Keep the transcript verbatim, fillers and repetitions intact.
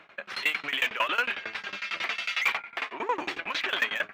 एक million dollar? मुश्किल नहीं है।